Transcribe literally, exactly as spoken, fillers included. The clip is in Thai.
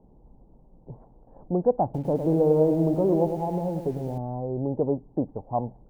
มึงก็ตัดสินใจไปเลยมึงก็รู้ว่าพ่อแม่มึงเป็นยังไงมึงจะไปติดกับความ